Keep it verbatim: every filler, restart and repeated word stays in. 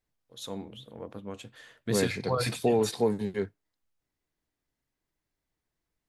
Ça, on, on va pas se mentir. Mais Ouais, c'est je suis trop d'accord. C'est trop, c'est trop vieux.